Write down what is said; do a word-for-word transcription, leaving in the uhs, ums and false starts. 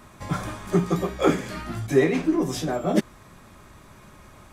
デリクローズしなあかん